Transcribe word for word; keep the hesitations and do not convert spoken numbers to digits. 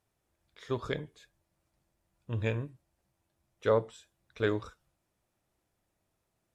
Llwchwynt, nghyn, jobs, clywch